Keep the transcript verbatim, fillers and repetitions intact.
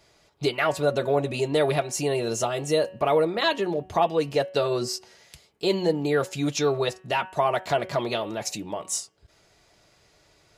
the announcement that they're going to be in there. We haven't seen any of the designs yet, but I would imagine we'll probably get those in the near future with that product kind of coming out in the next few months.